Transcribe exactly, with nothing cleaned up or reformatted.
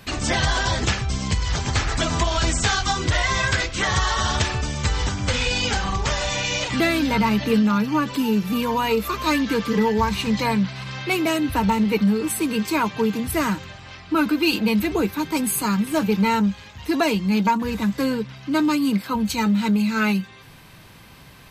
Done. The Voice of America. vê o a. Đây là Đài Tiếng Nói Hoa Kỳ vê o a phát thanh từ thủ đô Washington. Linh Đan và Ban Việt ngữ xin kính chào quý thính giả. Mời quý vị đến với buổi phát thanh sáng giờ Việt Nam, thứ Bảy ngày ba mươi tháng tư năm hai nghìn không trăm hai mươi hai.